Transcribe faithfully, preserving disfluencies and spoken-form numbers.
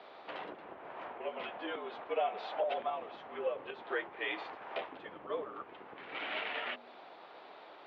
What I'm going to do is put on a small amount of Squeal Out disc brake paste to the rotor.